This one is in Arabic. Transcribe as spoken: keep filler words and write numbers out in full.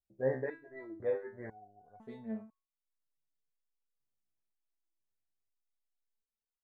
زي بدري وجافي ورافينيا.